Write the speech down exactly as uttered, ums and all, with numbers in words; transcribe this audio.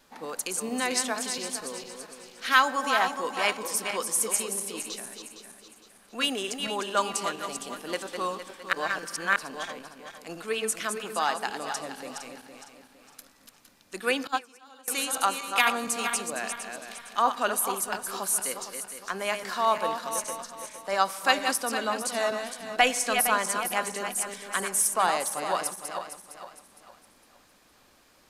Airport is no strategy at all. How will the airport be able to support the city in the future? We need more long-term thinking for Liverpool and Wolverhampton and that country, and Greens can provide that long-term thinking. The Green Party's policies are guaranteed to work. Our policies are costed, and they are carbon costed. They are focused on the long term, based on scientific evidence, and inspired by what is